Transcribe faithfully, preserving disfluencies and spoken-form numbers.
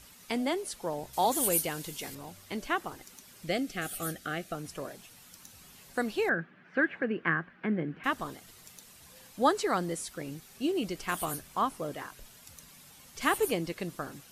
and then scroll all the way down to General and tap on it. Then tap on iPhone storage. From here, search for the app and then tap on it. Once you're on this screen, you need to tap on Offload App. Tap again to confirm,